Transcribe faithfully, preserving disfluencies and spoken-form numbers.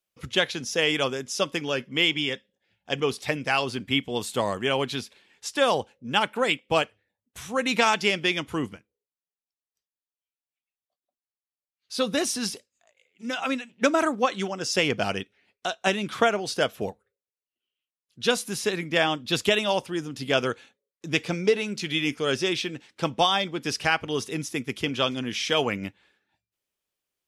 projections say, you know, that it's something like maybe at, at most ten thousand people have starved, you know, which is still not great, but pretty goddamn big improvement. So this is, no, I mean, no matter what you want to say about it, a, an incredible step forward. Just the sitting down, just getting all three of them together, the committing to denuclearization combined with this capitalist instinct that Kim Jong-un is showing,